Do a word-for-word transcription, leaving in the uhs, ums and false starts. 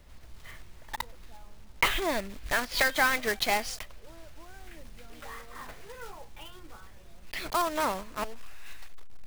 Now start drawing your chest. Oh no. I'm